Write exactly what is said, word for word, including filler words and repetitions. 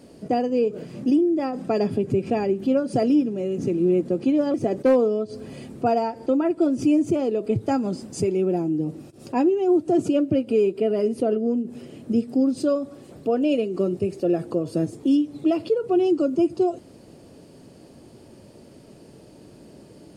Tarde linda para festejar y quiero salirme de ese libreto, quiero darles a todos para tomar conciencia de lo que estamos celebrando. A mí me gusta siempre que, que realizo algún discurso poner en contexto las cosas y las quiero poner en contexto